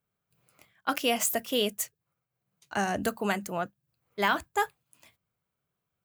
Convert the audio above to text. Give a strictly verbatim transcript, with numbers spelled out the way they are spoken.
aki ezt a két uh, dokumentumot leadta,